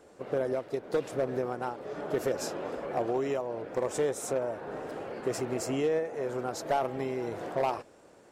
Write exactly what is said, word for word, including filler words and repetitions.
Per allò que tots vam demanar que fes. Avui el procés que s'inicia és un escarni clar.